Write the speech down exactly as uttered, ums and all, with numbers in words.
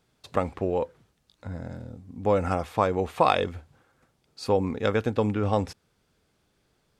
sprang på eh, var den här femhundrafem som, jag vet inte om du hann